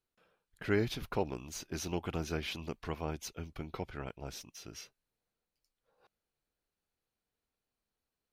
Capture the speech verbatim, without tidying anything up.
Creative Commons is an organization that provides open copyright licenses.